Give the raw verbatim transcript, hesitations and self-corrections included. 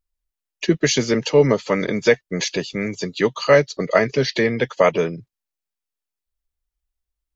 Typische Symptome von Insektenstichen sind Juckreiz und einzelstehende Quaddeln.